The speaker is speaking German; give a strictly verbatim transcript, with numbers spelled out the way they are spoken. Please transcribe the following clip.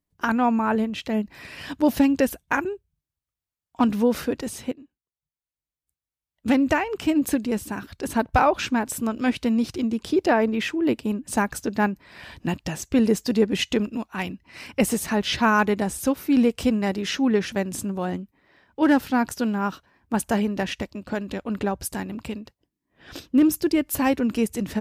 anormal hinstellen? Wo fängt es an und wo führt es hin? Wenn dein Kind zu dir sagt, es hat Bauchschmerzen und möchte nicht in die Kita, in die Schule gehen, sagst du dann, na, das bildest du dir bestimmt nur ein. Es ist halt schade, dass so viele Kinder die Schule schwänzen wollen. Oder fragst du nach, was dahinter stecken könnte und glaubst deinem Kind? Nimmst du dir Zeit und gehst in